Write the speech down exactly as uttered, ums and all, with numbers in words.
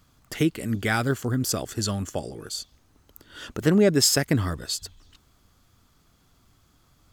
take and gather for himself his own followers. But then we have the second harvest.